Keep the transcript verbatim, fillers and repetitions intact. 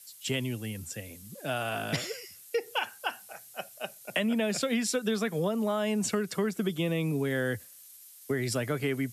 It's genuinely insane. Uh, and, you know, so he's so there's like one line sort of towards the beginning where where he's like, okay, we